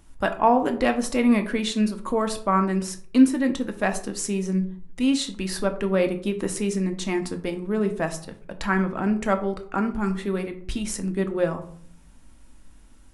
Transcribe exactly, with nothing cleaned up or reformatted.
But all the devastating accretions of correspondence incident to the festive season, these should be swept away to give the season a chance of being really festive, a time of untroubled, unpunctuated peace and goodwill.